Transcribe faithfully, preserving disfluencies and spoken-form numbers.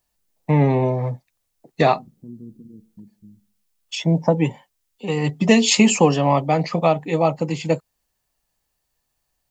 Hmm, ya Bu konuda ödül yapmak. şimdi tabii e, bir de şey soracağım abi, ben çok ar- ev arkadaşıyla